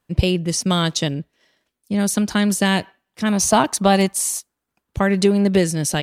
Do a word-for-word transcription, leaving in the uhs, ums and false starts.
paid this much. And, you know, sometimes that kind of sucks, but it's part of doing the business, I